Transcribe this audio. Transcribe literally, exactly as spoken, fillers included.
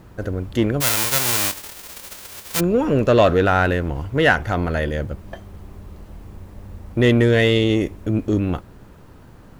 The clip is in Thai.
แต่มันกินเข้าไปแล้วมันก็มันมันง่วงตลอดเวลาเลยหมอไม่อยากทำอะไรเลยแบบเหนื่อยๆอึมๆอ่ะ